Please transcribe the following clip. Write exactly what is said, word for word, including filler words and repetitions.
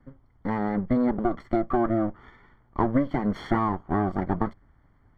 and being able to escape, go to a weekend show where it was like a bunch